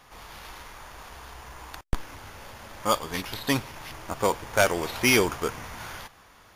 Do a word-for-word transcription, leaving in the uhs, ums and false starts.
That was interesting. I thought the paddle was sealed, but